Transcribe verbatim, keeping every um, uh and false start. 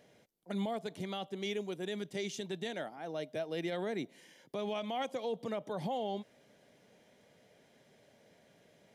And Martha came out to meet him with an invitation to dinner. I like that lady already. But while Martha opened up her home,